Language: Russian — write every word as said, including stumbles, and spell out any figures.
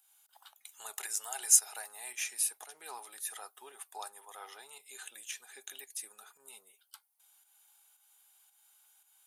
Мы признали сохраняющиеся пробелы в литературе в плане выражения их личных и коллективных мнений.